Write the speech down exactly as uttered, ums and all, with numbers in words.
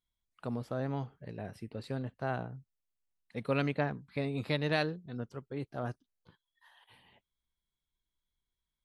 Como sabemos, eh, la situación está económica gen- en general en nuestro país está bast-